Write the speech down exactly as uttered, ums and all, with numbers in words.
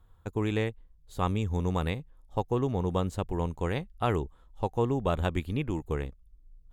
কৰিলে স্বামী হনুমানে সকলো মনোবাঞ্ছা পূৰণ কৰে আৰু সকলো বাধা-বিঘিনি দূৰ কৰে।